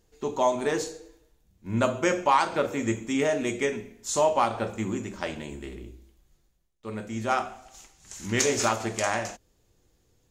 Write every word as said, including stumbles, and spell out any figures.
तो कांग्रेस नब्बे पार करती दिखती है, लेकिन सौ पार करती हुई दिखाई नहीं दे रही। तो नतीजा मेरे हिसाब से क्या है,